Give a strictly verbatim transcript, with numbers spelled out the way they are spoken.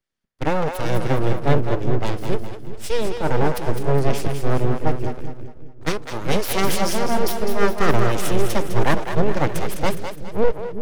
Preoții ai vremii pentru iudații și încarnați cu frunze și flori în pătit. Apoi se așezară în spre altarul și începură, între acestea,